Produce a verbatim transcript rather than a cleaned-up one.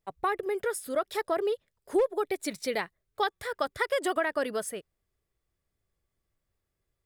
ଆପାର୍ଟମେଣ୍ଟର ସୁରକ୍ଷା କର୍ମୀ ଖୁବ୍ ଗୋଟେ ଚିଡ଼୍‌ଚିଡ଼ା, କଥା କଥାକେ ଝଗଡ଼ା କରି ବସେ।